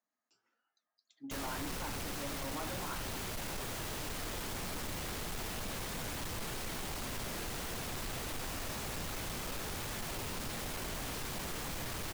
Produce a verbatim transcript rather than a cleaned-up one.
Domani, infatti, ma domani.